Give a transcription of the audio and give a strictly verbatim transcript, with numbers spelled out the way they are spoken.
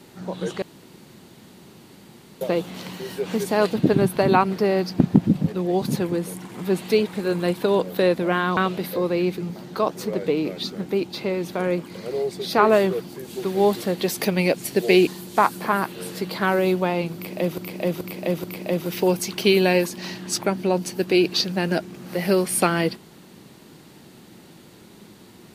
what was going on. They, they sailed up, and as they landed, the water was, was deeper than they thought further out before they even got to the beach. The beach here is very shallow. The water just coming up to the beach. Backpacks to carry weighing over over over over forty kilos, scramble onto the beach and then up the hillside.